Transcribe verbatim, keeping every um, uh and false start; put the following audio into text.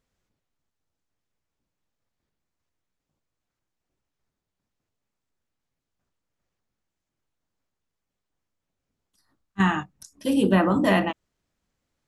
À, thế thì về vấn đề này